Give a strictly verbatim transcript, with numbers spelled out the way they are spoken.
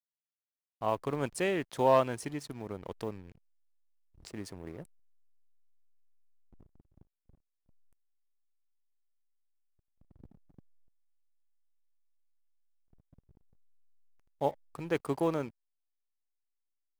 아, 그러면 제일 좋아하는 시리즈물은 어떤 시리즈물이에요? 어, 근데 그거는